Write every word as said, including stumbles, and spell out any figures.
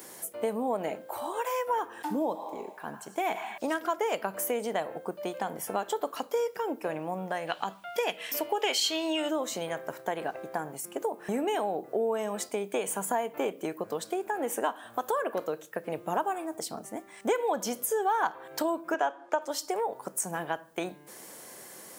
でもうねこれはもうっていう感じで田舎で学生時代を送っていたんですが、ちょっと家庭環境に問題があって、そこで親友同士になったふたりがいたんですけど、夢を応援をしていて支えてっていうことをしていたんですが、まあ、とあることをきっかけにバラバラになってしまうんですね。でも実は遠くだったとしてもこうつながっていって